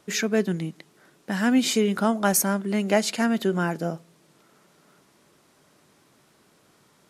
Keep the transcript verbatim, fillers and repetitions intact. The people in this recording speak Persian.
رو بدونین. به همین شیرین کام قسم لنگش کمه تو مردا.